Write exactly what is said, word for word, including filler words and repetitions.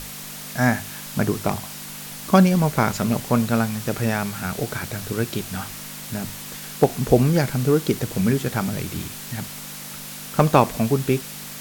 อ่ามาดูต่อข้อนี้เอามาฝากสำหรับคนกำลังจะพยายามหาโอกาสทางธุรกิจเนาะนะครับผมอยากทำธุรกิจแต่ผมไม่รู้จะทำอะไรดีนะครับคำตอบของคุณปิ๊ก